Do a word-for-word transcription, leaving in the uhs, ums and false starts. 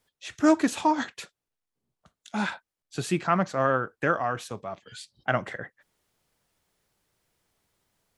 she broke his heart. Ah, so see, comics are, there are soap operas. I don't care.